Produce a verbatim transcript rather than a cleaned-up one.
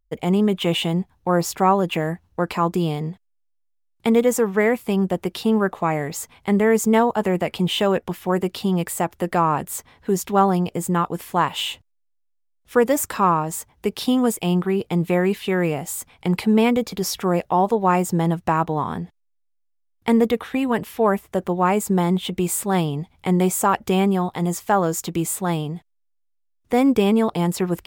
but any magician, or astrologer, or Chaldean. And it is a rare thing that the king requires, and there is no other that can show it before the king except the gods, whose dwelling is not with flesh. For this cause, the king was angry and very furious, and commanded to destroy all the wise men of Babylon. And the decree went forth that the wise men should be slain, and they sought Daniel and his fellows to be slain. Then Daniel answered with